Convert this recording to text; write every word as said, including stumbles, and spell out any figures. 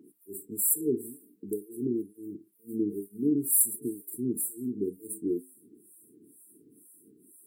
Je suis saisi d'avoir été numéro mille six cent trente-cinq de la définition.